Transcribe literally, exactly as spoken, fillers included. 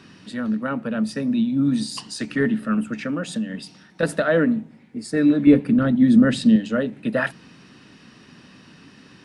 here on the ground, but I'm saying they use security firms, which are mercenaries. That's the irony. They say Libya could not use mercenaries, right? Gaddafi